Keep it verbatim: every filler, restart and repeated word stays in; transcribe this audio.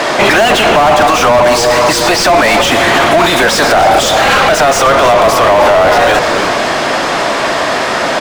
em grande parte dos jovens, especialmente universitários. Mas a razão é pela pastoral da